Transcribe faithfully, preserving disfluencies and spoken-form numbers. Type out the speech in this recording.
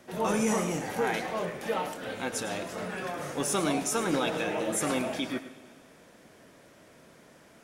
Oh yeah, yeah. Right. That's right. Well, something, something like that. Then something to keep you.